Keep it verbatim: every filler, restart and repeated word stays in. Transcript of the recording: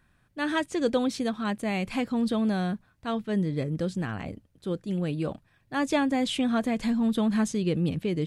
那它这个东西的话，在太空中呢，大部分的人都是拿来做定位用。那这样在讯号在太空中，它是一个免费的